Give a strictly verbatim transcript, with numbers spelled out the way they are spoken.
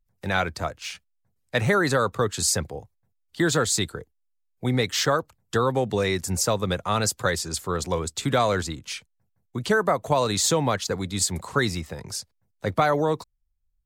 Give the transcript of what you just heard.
and out of touch. At Harry's, our approach is simple. Here's our secret. We make sharp, durable blades and sell them at honest prices for as low as two dollars each. We care about quality so much that we do some crazy things, like buy a world